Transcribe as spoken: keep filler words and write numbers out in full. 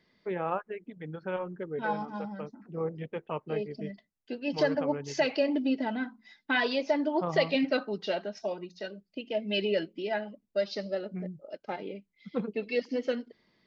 तो याद है कि बिंदुसारा उनका बेटा हाँ का नाम हाँ था, हाँ हाँ। सा- जो जिसने स्थापना एक की थी मिनट, क्योंकि मौर्य चंद्रगुप्त साम्राज्य की। सेकंड भी था ना। हाँ, ये चंद्रगुप्त हाँ हाँ। सेकंड का पूछ रहा था, सॉरी, चलो ठीक है, मेरी गलती है, क्वेश्चन गलत हम्म। था ये। क्योंकि उसने सन